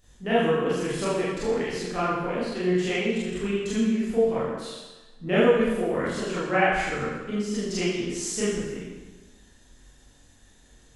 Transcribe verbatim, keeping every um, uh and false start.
Never was there so victorious a conquest interchanged between two youthful hearts. Never before such a rapture of instantaneous sympathy.